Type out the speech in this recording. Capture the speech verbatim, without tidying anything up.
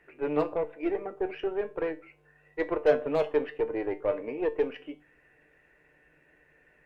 de não conseguirem manter os seus empregos. E, portanto, nós temos que abrir a economia, temos que